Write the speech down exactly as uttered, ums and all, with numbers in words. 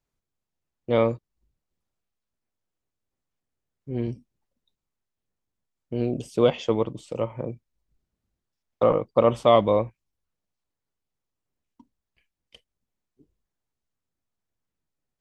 اه. مم. مم. بس وحشة برضو الصراحة يعني. قرار قرار صعب اه.